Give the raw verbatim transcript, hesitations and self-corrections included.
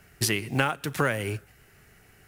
Easy not to pray